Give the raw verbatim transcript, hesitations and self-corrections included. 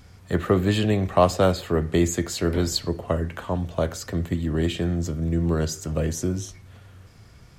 A provisioning process for a basic service required complex configurations of numerous devices.